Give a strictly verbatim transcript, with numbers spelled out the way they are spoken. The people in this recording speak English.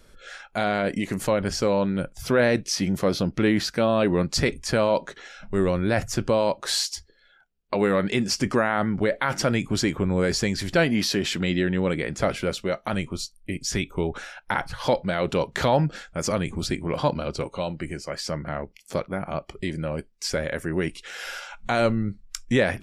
Uh, you can find us on Threads. You can find us on Blue Sky. We're on TikTok. We're on Letterboxd. We're on Instagram. We're at Unequal Sequel and all those things. If you don't use social media and you want to get in touch with us, we're Unequal Sequel at hotmail dot com. That's Unequal Sequel at hotmail dot com because I somehow fucked that up, even though I say it every week. Um, yeah,